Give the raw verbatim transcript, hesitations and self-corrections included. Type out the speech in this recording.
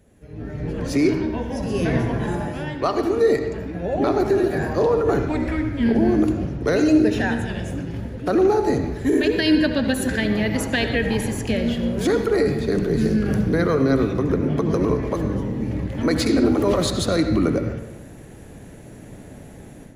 See? Yes. Bakit hindi? Bakit hindi? Oo naman. Oo naman. Feeling ba siya? Tanong natin. May time ka pa ba sa kanya despite your busy schedule? Siyempre, siyempre, siyempre. Meron, meron. Pag, pag, pag, pag maiksi lang naman oras ko sa Itbulaga.